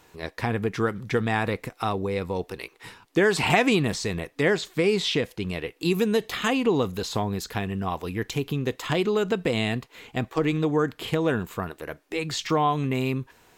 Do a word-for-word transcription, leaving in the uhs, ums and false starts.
A kind of a dr- dramatic uh, way of opening. There's heaviness in it. There's phase shifting in it. Even the title of the song is kind of novel. You're taking the title of the band and putting the word Killer in front of it. A big, strong name